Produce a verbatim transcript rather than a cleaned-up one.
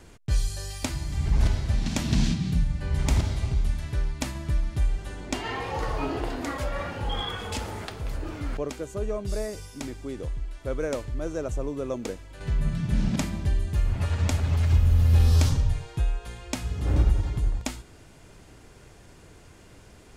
Porque soy hombre y me cuido. Febrero, mes de la salud del hombre.